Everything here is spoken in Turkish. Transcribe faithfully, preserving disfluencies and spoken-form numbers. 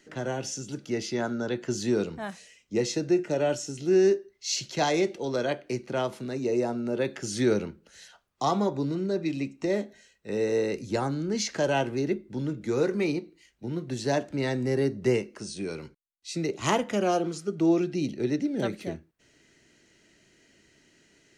Kararsızlık yaşayanlara kızıyorum. Heh. Yaşadığı kararsızlığı şikayet olarak etrafına yayanlara kızıyorum. Ama bununla birlikte e, yanlış karar verip bunu görmeyip bunu düzeltmeyenlere de kızıyorum. Şimdi her kararımız da doğru değil, öyle değil mi Öykü? Tabii ki.